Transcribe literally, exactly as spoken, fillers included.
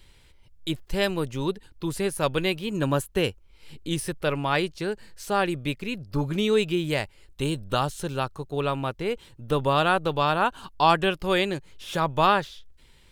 इत्थै मजूद तुसें सभनें गी नमस्ते। इस तरमाही च साढ़ी बिक्करी दुगनी होई गेई ऐ ते दस लक्ख कोला मते दुबारा-दुबारा ऑर्डर थ्होए न। शाबाश!